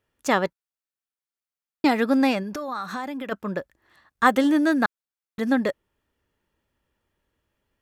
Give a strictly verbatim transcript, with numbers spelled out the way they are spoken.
ചവച്ചരഞ്ഞഴുകുന്ന എന്തോ ആഹാരം കിടപ്പുണ്ട്. അതിൽ നിന്ന് നാറ്റം വരുന്നുണ്ട്.